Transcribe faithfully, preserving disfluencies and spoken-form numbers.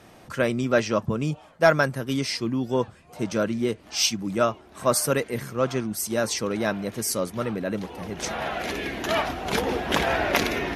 اوکراینی و ژاپنی در منطقه شلوغ و تجاری شیبویا خواستار اخراج روسیه از شورای امنیت سازمان ملل متحد شدند.